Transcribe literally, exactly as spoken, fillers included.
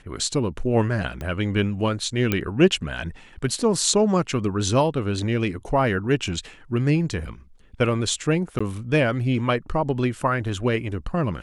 He was still a poor man, having been once nearly a rich man, but still so much of the result of his nearly acquired riches remained to him, that on the strength of them he might probably find his way into Parliament.